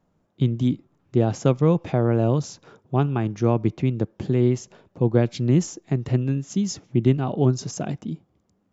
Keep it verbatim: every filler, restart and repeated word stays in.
Indeed there are several parallels one might draw between the play's protagonists and tendencies within our own society